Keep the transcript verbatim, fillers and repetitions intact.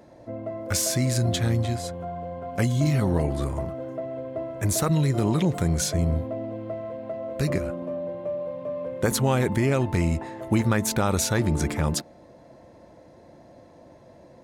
A season changes, a year rolls on, and suddenly the little things seem bigger. That's why at V L B, we've made starter savings accounts